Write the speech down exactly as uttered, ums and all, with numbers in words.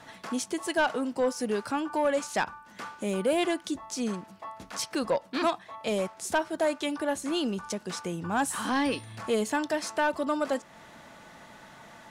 西鉄が運行する観光列車、えー、レールキッチン筑後の、うんえー、スタッフ体験クラスに密着しています。はいえー、参加した子どもたち